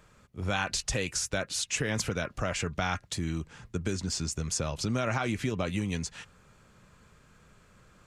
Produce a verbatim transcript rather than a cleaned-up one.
that takes that transfer that pressure back to the businesses themselves. No matter how you feel about unions,